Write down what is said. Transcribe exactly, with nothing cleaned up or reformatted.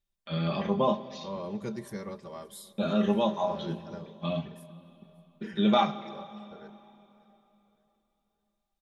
آه الرباط. اه ممكن اديك خيارات لو عاوز. لا الرباط على يا طول. الحلاوة اه. ماشي. اللي بعده. صح تمام.